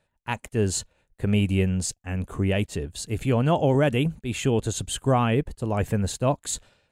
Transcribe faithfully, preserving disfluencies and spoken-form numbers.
actors, comedians, and creatives. If you're not already, be sure to subscribe to Life in the Stocks